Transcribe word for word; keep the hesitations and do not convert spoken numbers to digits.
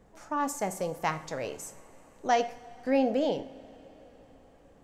processing factories, like Green Bean.